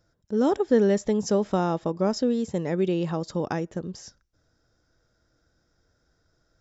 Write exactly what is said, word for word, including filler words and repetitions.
A lot of the listings so far are for groceries and everyday household items.